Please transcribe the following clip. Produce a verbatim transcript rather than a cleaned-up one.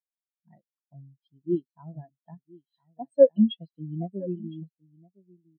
like on T V. So I was like, that's, that's so interesting. You never really, you never really